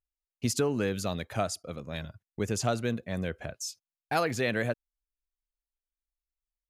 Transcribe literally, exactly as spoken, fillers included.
He still lives on the cusp of Atlanta with his husband and their pets. Alexandra has